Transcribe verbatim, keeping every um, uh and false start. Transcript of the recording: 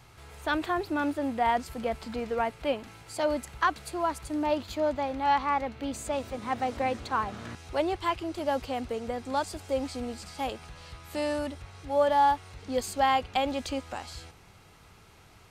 Sometimes mums and dads forget to do the right thing. So it's up to us to make sure they know how to be safe and have a great time. When you're packing to go camping, there's lots of things you need to take. Food, water, your swag and your toothbrush.